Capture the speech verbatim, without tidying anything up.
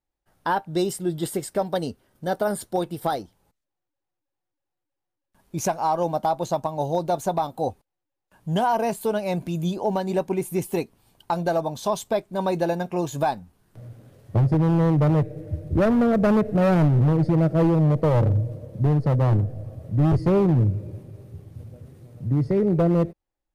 app-based logistics company na Transportify. Isang araw matapos ang pang-hold up sa bangko, naaresto ng M P D o Manila Police District ang dalawang suspect na may dala ng closed van. Pansinin mo yung damit. Yung mga damit na yan, yung isinakay yung motor dun sa van. The same. The same damit